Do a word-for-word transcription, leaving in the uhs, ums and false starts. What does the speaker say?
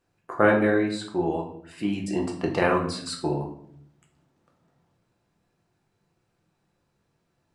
Primary school feeds into the Downs School.